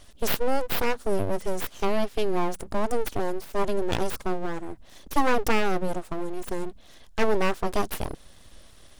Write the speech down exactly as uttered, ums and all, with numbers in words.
He smoothed softly with his hairy fingers the golden strands floating in the ice-cold water. "Till I die, beautiful one," he said, "I will not forget you."